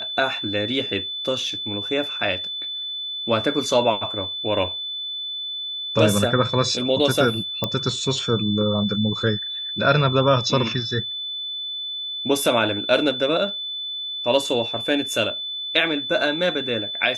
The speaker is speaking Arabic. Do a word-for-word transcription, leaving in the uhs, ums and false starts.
احلى ريحه طشه ملوخيه في حياتك، وهتاكل صوابعك را- وراها. طيب بس انا يا كده عم خلاص الموضوع حطيت سهل. ال... حطيت الصوص في ال... عند الملوخيه. الارنب ده بقى هتصرف فيه امم ازاي؟ بص يا معلم، الارنب ده بقى خلاص هو حرفيا اتسلق. اعمل بقى ما بدالك. عايز